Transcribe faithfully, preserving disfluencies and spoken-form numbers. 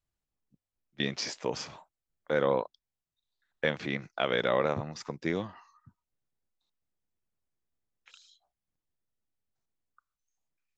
Bien chistoso. Pero, en fin, a ver, ahora vamos contigo.